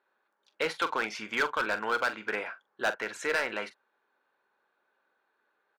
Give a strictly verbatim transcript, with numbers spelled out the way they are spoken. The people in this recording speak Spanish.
Esto coincidió con la nueva librea, la tercera en la historia.